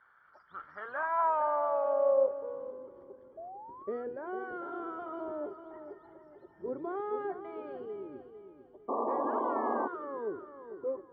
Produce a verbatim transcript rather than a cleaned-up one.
Hello? Hello? Good morning. Hello?